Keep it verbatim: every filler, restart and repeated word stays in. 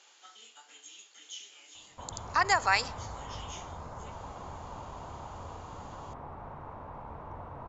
А давай